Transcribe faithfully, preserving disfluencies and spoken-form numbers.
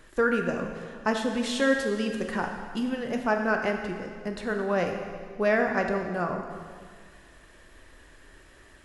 Thirty, though, I shall be sure to leave the cup, even if I've not emptied it, and turn away. Where, I don't know.